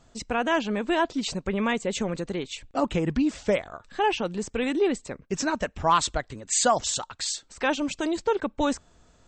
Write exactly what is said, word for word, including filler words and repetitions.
с продажами, вы отлично понимаете, о чем идет речь. Okay, to be fair. Хорошо, для справедливости. It's not that prospecting itself sucks. Скажем, что не столько поиск